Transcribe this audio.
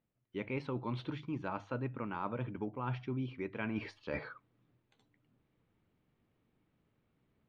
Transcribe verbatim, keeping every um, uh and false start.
Jaké jsou konstrukční zásady pro návrh dvouplášťových větraných střech?